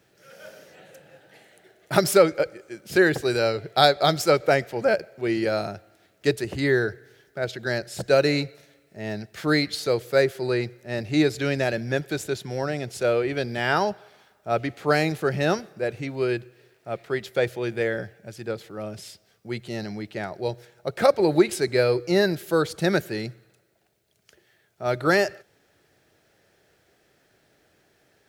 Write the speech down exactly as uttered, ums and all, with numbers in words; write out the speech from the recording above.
I'm so, uh, seriously though, I, I'm so thankful that we uh, get to hear Pastor Grant study and preach so faithfully. And he is doing that in Memphis this morning. And so even now, uh, be praying for him that he would uh, preach faithfully there as he does for us week in and week out. Well, a couple of weeks ago in First Timothy, uh, Grant